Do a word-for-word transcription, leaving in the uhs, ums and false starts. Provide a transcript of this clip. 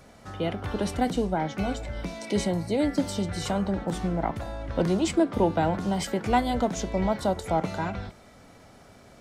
który stracił ważność w tysiąc dziewięćset sześćdziesiątym ósmym roku. Podjęliśmy próbę naświetlania go przy pomocy otworka